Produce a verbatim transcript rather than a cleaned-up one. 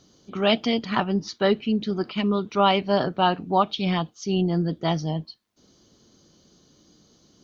Regretted having spoken to the camel driver about what he had seen in the desert.